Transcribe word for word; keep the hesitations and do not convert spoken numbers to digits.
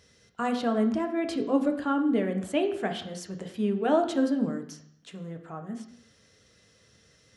I shall endeavor to overcome their insane freshness with a few well-chosen words, Julia promised.